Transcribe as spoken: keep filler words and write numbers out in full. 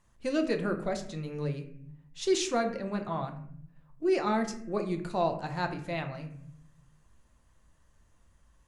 He looked at her questioningly. She shrugged and went on. We aren't what you'd call a happy family.